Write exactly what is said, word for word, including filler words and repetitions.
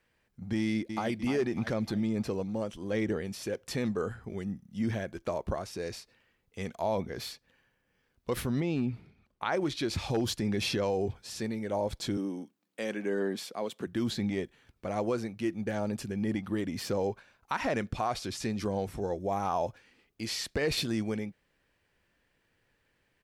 The idea didn't come to me until a month later in September when you had the thought process in August. But for me, I was just hosting a show, sending it off to editors. I was producing it, but I wasn't getting down into the nitty gritty. So I had imposter syndrome for a while, especially when it